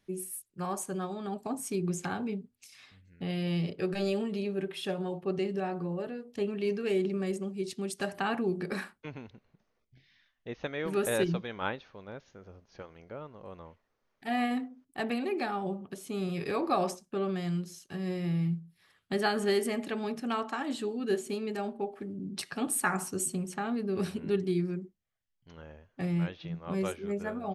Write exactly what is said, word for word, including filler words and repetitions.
Mas, nossa, não, não consigo, sabe? Uhum. É, eu ganhei um livro que chama O Poder do Agora. Eu tenho lido ele, mas num ritmo de tartaruga. Esse é E meio é, você? sobre mindfulness, se se eu não me engano, ou não? É, é bem legal. Assim, eu gosto, pelo menos. É, mas às vezes entra muito na autoajuda, assim, me dá um pouco de cansaço, assim, sabe? Do, do Uhum. livro. É, É, imagino, mas, mas é autoajuda bom.